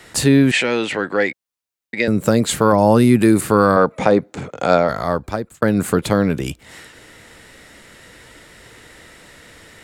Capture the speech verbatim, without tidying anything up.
Two shows were great. Again, thanks for all you do for our pipe, uh, our pipe friend fraternity.